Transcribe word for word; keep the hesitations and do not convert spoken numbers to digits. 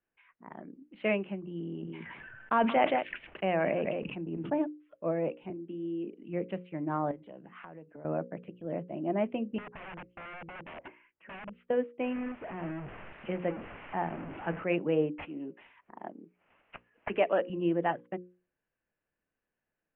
Um, sharing can be objects, or it can be plants, or it can be your just your knowledge of how to grow a particular thing. And I think being part of a community to reach those things um, is a um, a great way to um, to get what you need without spending